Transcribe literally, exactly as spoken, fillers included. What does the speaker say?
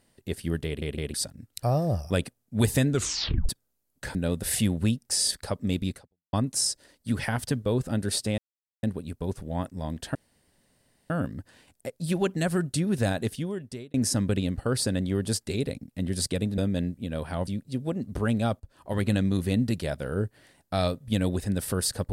if you were dating a son. Ah. Like within the, you know, the few weeks, maybe a couple months, you have to both understand what you both want long term. You would never do that if you were dating somebody in person and you were just dating and you're just getting to them and, you know, how you, you wouldn't bring up, are we going to move in together, uh, you know, within the first couple